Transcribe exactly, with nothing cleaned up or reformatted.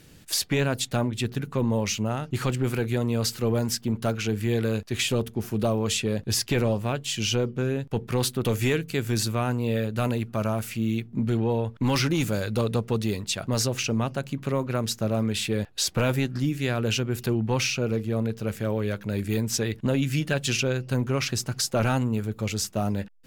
wspierać tam, gdzie tylko można i choćby w regionie ostrołęckim także wiele tych środków udało się skierować, żeby po prostu to wielkie wyzwanie danej parafii było możliwe do, do podjęcia. Mazowsze ma taki program, staramy się sprawiedliwie, ale żeby w te uboższe regiony trafiało jak najwięcej. No i widać, że ten grosz jest tak starannie wykorzystany.